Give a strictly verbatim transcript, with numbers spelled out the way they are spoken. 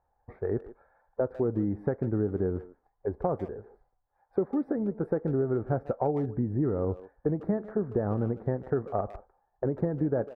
shape, that's where the second derivative is positive. So if we're saying that the second derivative has to always be zero, then it can't curve down and it can't curve up, and it can't do that